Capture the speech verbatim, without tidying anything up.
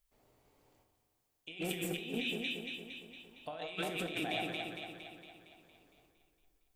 एक फिफ्टी और एक फिफ्टी फाइव।